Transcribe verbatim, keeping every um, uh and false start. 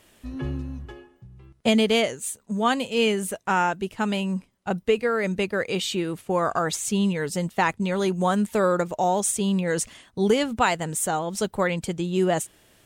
And it is. One is uh, becoming a bigger and bigger issue for our seniors. In fact, nearly one third of all seniors live by themselves, according to the U S